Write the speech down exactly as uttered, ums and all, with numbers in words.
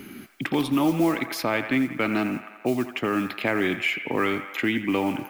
It was no more exciting than an overturned carriage or a tree blown